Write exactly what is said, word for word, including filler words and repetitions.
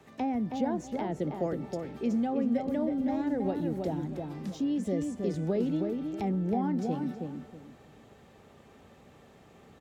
And just as important is knowing that no matter what you've done, Jesus is waiting and wanting